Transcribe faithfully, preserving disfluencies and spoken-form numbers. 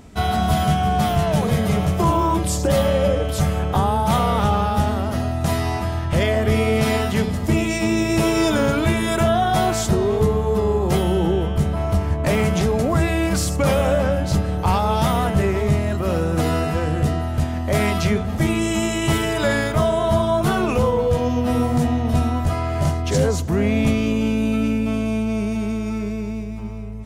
Just breathe.